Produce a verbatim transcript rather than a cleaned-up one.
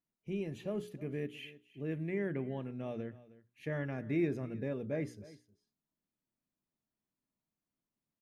He and Shostakovich lived near to one another, sharing ideas on a daily basis.